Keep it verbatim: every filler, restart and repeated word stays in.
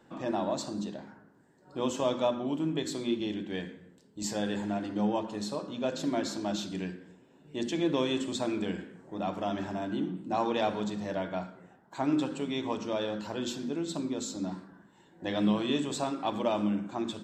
앞에 나와 선지라. 여호수아가 모든 백성에게 이르되 이스라엘의 하나님 여호와께서 이같이 말씀하시기를 옛적에 너희의 조상들 곧 아브라함의 하나님 나홀의 아버지 데라가 강 저쪽에 거주하여 다른 신들을 섬겼으나 내가 너희의 조상 아브라함을 강 저쪽에